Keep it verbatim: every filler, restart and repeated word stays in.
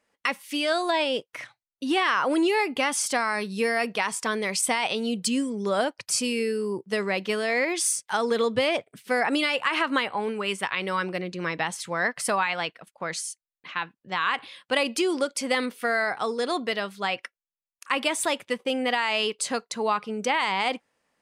I feel like, yeah, when you're a guest star, you're a guest on their set and you do look to the regulars a little bit for, I mean, I, I have my own ways that I know I'm going to do my best work. So I like, of course, have that. But I do look to them for a little bit of like, I guess like the thing that I took to Walking Dead,